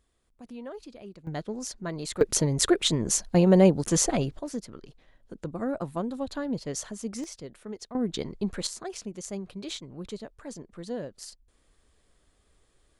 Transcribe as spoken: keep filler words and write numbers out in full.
By the united aid of medals, manuscripts and inscriptions, I am enabled to say, positively, that the borough of Vondervoort-Hymettus has existed from its origin in precisely the same condition which it at present preserves.